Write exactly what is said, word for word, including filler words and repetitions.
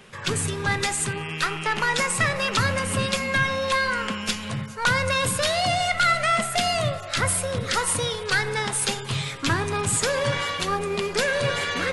ಹುಸಿ ಮನಸ್ಸು ಅಂತ ಮನಸ್ಸನೆ ಮನಸ್ಸಿನಲ್ಲ ಮನಸ್ಸೇ ಮನಸ್ಸೇ ಹಸಿ ಹಸಿ ಮನಸ್ಸೇ ಮನಸ್ಸು ಒಂದು